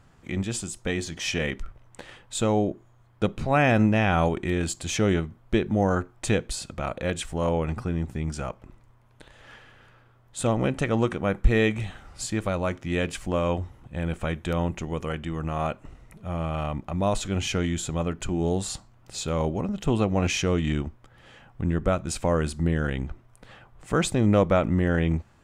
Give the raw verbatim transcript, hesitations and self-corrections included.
in just its basic shape. So the plan now is to show you a bit more tips about edge flow and cleaning things up. So I'm going to take a look at my pig, see if I like the edge flow, and if I don't, or whether I do or not. Um, I'm also going to show you some other tools. So one of the tools I want to show you when you're about this far is mirroring. First thing to know about mirroring